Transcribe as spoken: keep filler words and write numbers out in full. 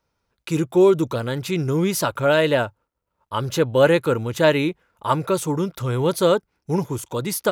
किरकोळ दुकानांची नवी सांखळ आयल्या, आमचे बरे कर्मचारी आमकां सोडून थंय वचत म्हूण हुसको दिसता.